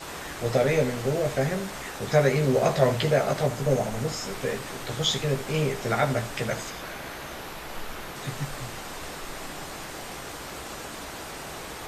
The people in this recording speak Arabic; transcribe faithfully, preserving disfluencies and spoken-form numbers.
وطريه من جوه، فاهم؟ وابتدى ايه، واطعم كده، اطعم كده وعلى نص، ت- تخش كده ايه، تلعب لك كده في.